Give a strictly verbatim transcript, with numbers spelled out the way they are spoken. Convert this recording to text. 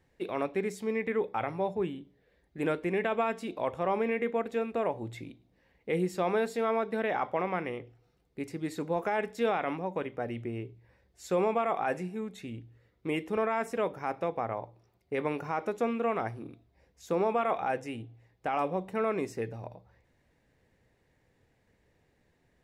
ଅଣତିରିଶ ମିନିଟ୍ରୁ ଆରମ୍ଭ ହୋଇ ଦିନ ତିନିଟା ବାଜି ଅଠର ମିନିଟ୍ ପର୍ଯ୍ୟନ୍ତ ରହୁଛି। ଏହି ସମୟ ସୀମା ମଧ୍ୟରେ ଆପଣମାନେ କିଛି ବି ଶୁଭ କାର୍ଯ୍ୟ ଆରମ୍ଭ କରିପାରିବେ। ସୋମବାର ଆଜି ହେଉଛି ମିଥୁନ ରାଶିର ଘାତପାର ଏବଂ ଘାତଚନ୍ଦ୍ର ନାହିଁ। ସୋମବାର ଆଜି ତାଳଭକ୍ଷଣ ନିଷେଧ।